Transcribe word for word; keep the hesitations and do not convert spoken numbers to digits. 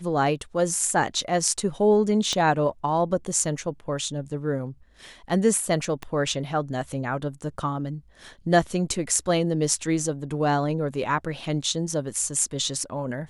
The light was such as to hold in shadow all but the central portion of the room, and this central portion held nothing out of the common, nothing to explain the mysteries of the dwelling or the apprehensions of its suspicious owner.